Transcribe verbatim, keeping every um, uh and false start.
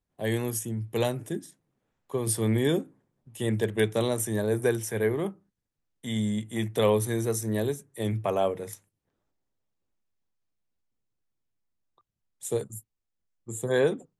Hay unos implantes con sonido que interpretan las señales del cerebro y, y traducen esas señales en palabras. Sa- ¿Sabes?